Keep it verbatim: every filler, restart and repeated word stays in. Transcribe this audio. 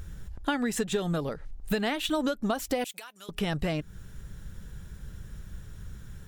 I'm Risa Jill Miller. The National Milk Mustache Got Milk campaign